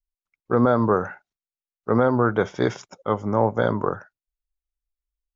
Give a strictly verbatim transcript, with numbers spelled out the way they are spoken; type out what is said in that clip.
Remember, remember the fifth of November.